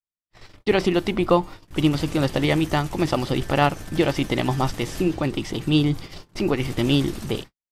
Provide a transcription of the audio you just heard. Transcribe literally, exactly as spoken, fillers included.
Y ahora sí, lo típico, venimos aquí donde está la llamita, comenzamos a disparar. Y ahora sí tenemos más de cincuenta y seis mil, cincuenta y siete mil de